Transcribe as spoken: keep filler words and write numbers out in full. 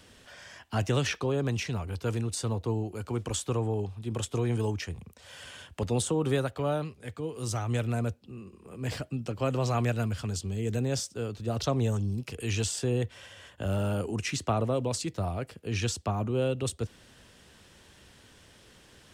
A těhle školy je menšina, kde to je vynuceno tou jakoby prostorovou, tím prostorovým vyloučením. Potom jsou dvě takové jako záměrné, mecha, takové dva záměrné mechanismy. Jeden je, to dělá třeba Mělník, že si uh, určí spádové oblasti tak, že spáduje do spe-